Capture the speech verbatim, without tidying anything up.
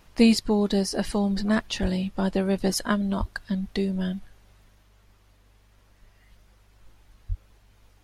These borders are formed naturally by the rivers Amnok and Duman.